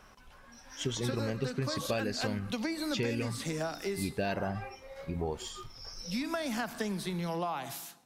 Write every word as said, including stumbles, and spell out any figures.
Sus instrumentos principales son cello, guitarra y voz.